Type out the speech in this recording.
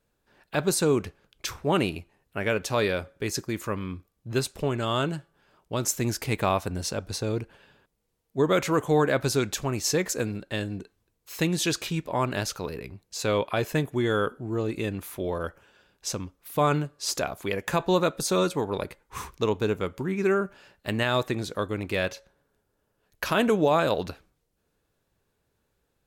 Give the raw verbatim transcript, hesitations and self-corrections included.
Episode twenty, and I got to tell you, basically from this point on, once things kick off in this episode, we're about to record episode twenty-six, and and things just keep on escalating. So I think we are really in for some fun stuff. We had a couple of episodes where we're like a little bit of a breather, and now things are going to get kind of wild.